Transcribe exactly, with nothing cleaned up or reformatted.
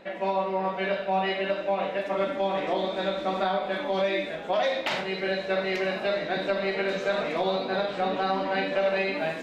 Forward on minute forty, minute forty, hit for minute forty, hold the minute, jump out, minute forty, minute forty, seventy minutes, seventy minutes, seventy, then seventy minutes, seventy, hold the minute, jump down, nine seventy, nine